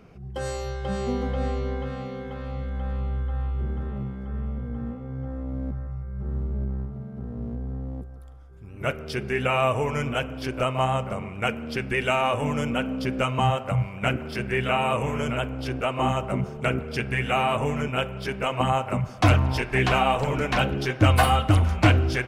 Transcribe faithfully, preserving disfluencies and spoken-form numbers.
नच दिला हुण नच दमादम नच दिला हुण नच दमादम नच दिला हुण नच दमादम नच दिला हुण नच दमादम नच दिला हुण नच दमादम नच